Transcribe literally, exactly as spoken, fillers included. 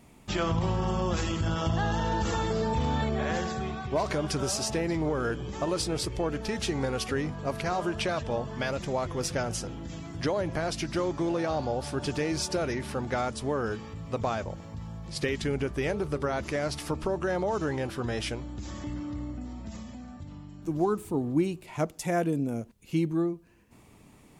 Join us as we... Welcome to the Sustaining Word, a listener-supported teaching ministry of Calvary Chapel, Manitowoc, Wisconsin. Join Pastor Joe Guglielmo for today's study from God's Word, the Bible. Stay tuned at the end of the broadcast for program ordering information. The word for weak, heptad in the Hebrew,